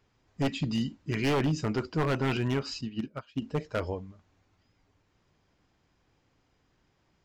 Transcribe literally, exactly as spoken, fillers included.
Étudie et réalise un doctorat d'ingénieur civil architecte à Rome.